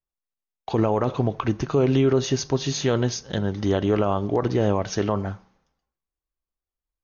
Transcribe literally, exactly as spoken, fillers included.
Colabora como crítico de libros y exposiciones en el diario La Vanguardia de Barcelona.